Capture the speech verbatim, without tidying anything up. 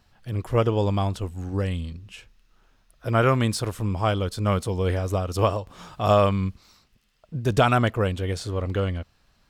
an incredible amount of range. And I don't mean sort of from high low to notes, although he has that as well. Um, the dynamic range, I guess, is what I'm going at.